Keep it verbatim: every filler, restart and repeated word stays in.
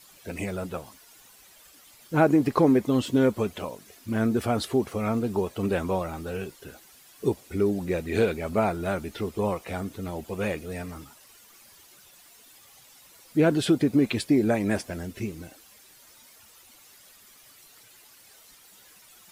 den hela dagen. Det hade inte kommit någon snö på ett tag, men det fanns fortfarande gott om den varan där ute. Upplogad i höga vallar vid trottoarkanterna och på vägrenarna. Vi hade suttit mycket stilla i nästan en timme.